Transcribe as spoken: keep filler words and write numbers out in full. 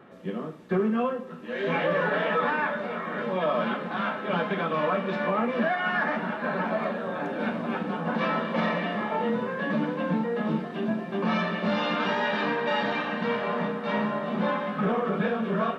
You know it? Do we know it? Yeah, yeah, yeah. Well, you know, I think I'm gonna like this party. Your bills are up.